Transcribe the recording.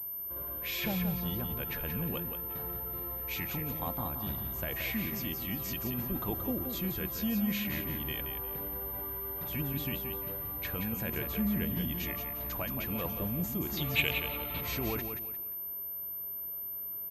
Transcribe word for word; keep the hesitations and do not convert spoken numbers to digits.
山一样的沉稳，是中华大地在世界崛起中不可或缺的坚实力量。军训承载着军人意志，传承了红色精神，是我